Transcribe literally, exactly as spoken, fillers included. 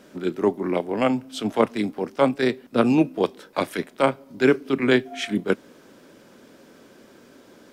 de droguri la volan sunt foarte importante, dar nu pot afecta drepturile și libertățile